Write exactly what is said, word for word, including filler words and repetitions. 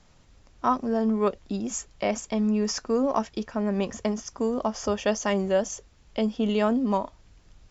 Auckland Road East S M U School of Economics and School of Social Sciences and Hillion Mall